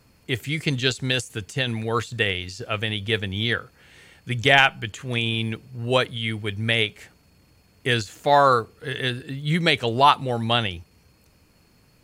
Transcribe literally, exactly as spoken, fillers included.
if you can just miss the ten worst days of any given year, the gap between what you would make is far, is, you make a lot more money